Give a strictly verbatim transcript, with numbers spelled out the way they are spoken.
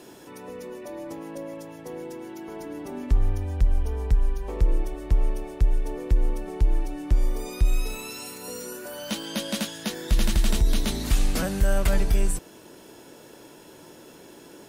Anna